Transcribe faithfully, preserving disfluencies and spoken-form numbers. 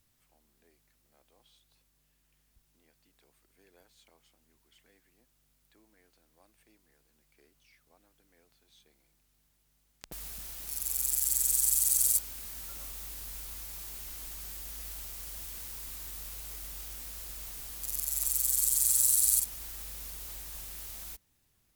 van Lake Mladost, near Titov Village, southern Yugoslavia. Two males and one female in a cage. One of the males is singing.